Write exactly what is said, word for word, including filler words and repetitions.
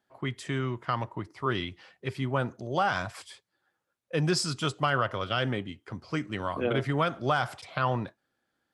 Colloquy two, Colloquy three, if you went left, and this is just my recollection, I may be completely wrong, yeah. but if you went left, town